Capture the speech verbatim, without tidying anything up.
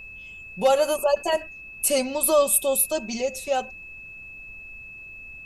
Bu arada zaten Temmuz Ağustos'ta bilet fiyatları